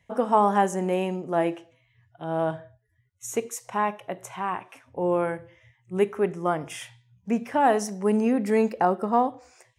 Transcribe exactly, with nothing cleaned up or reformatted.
Alcohol has a name like uh, six-pack attack or liquid lunch, because when you drink alcohol,